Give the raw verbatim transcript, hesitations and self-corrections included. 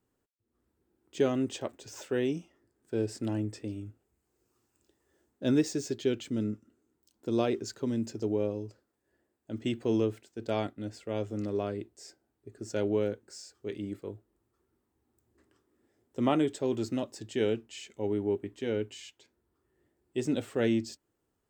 John chapter three, verse nineteen. And this is the judgment. The light has come into the world, and people loved the darkness rather than the light, because their works were evil. The man who told us not to judge, or we will be judged, isn't afraid